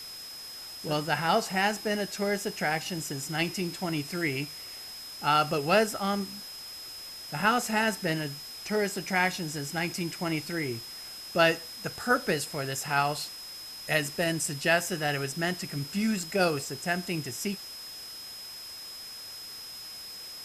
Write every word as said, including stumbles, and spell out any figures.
Well, the house has been a tourist attraction since nineteen twenty-three, uh, but was on. The house has been a tourist attraction since nineteen twenty-three, but the purpose for this house has been suggested that it was meant to confuse ghosts attempting to seek